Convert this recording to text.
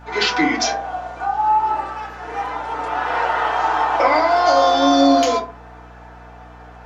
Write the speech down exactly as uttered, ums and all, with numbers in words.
gespielt.